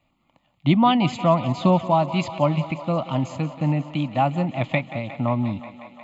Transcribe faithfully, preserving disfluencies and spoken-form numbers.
Demand is strong and so far this political uncertainty doesn't affect the economy.